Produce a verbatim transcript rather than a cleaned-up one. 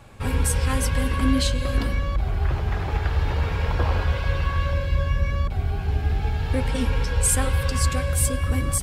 Sequence has been initiated. Repeat, self-destruct sequence